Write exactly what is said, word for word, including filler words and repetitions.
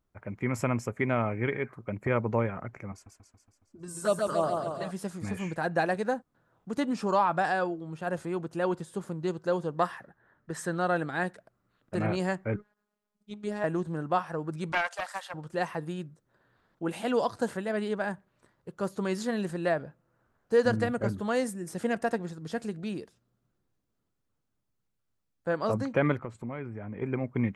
كان في مثلا سفينة غرقت وكان فيها بضايع أكل مثلا. بالظبط اه، تلاقي في سفن سفن ماشي. بتعدي عليها كده، وتبني شراع بقى ومش عارف ايه، وبتلوت السفن دي، بتلوت البحر بالسناره اللي معاك، تمام ترميها، حلو. تجيب بيها لوت من البحر، وبتجيب بقى تلاقي خشب وبتلاقي حديد. والحلو اكتر في اللعبه دي ايه بقى؟ الكاستمايزيشن اللي في اللعبه. تقدر امم تعمل حلو. كاستمايز للسفينه بتاعتك بش- بشكل كبير. فاهم طب قصدي؟ تعمل كاستمايز يعني ايه اللي ممكن